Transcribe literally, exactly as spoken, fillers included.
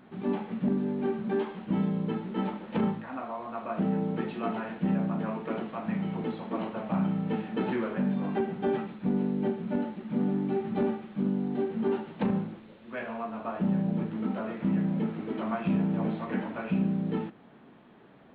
Carnaval lá na Bahia, Pedi lá na Ilha, Panela, Lutando, Flamengo, Fogo, São Paulo da Barra, Rio Elétrico. O verão lá na Bahia, com muito muita alegria, com muito muita magia, é um som que contagia.